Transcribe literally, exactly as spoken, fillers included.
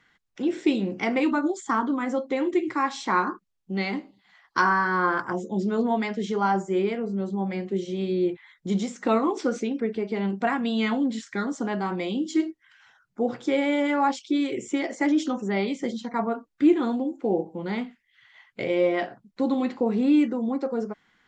Enfim, é meio bagunçado, mas eu tento encaixar, né, a- as- os meus momentos de lazer, os meus momentos de, de descanso, assim, porque querendo, para mim é um descanso, né, da mente, porque eu acho que se, se a gente não fizer isso, a gente acaba pirando um pouco, né? É tudo muito corrido, muita coisa.